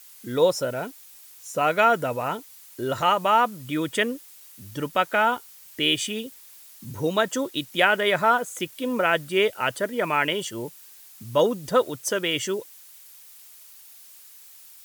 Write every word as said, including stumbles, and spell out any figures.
लोसर, सागादवा, ल्हाबाब्ड्यूचेन्, द्रुपका, तेषी, भुमचु इत्यादयः सिक्किम् राज्ये आचर्यमाणेषु बौद्ध उत्सवेषु